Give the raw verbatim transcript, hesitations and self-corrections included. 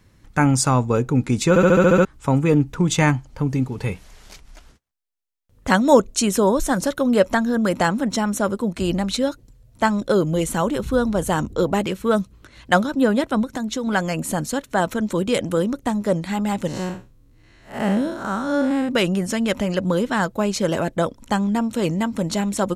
tăng so với cùng kỳ trước. Phóng viên Thu Trang thông tin cụ thể. Tháng một, chỉ số sản xuất công nghiệp tăng hơn mười tám phần trăm so với cùng kỳ năm trước, tăng ở mười sáu địa phương và giảm ở ba địa phương. Đóng góp nhiều nhất vào mức tăng chung là ngành sản xuất và phân phối điện với mức tăng gần hai mươi hai phần trăm. bảy nghìn doanh nghiệp thành lập mới và quay trở lại hoạt động, tăng năm phẩy năm phần trăm so với